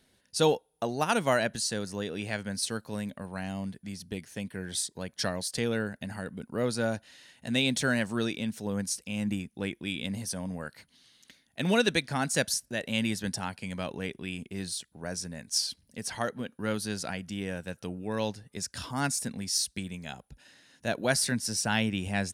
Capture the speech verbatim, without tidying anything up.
So a lot of our episodes lately have been circling around these big thinkers like Charles Taylor and Hartmut Rosa, and they in turn have really influenced Andy lately in his own work. And one of the big concepts that Andy has been talking about lately is resonance. It's Hartmut Rosa's idea that the world is constantly speeding up, that Western society has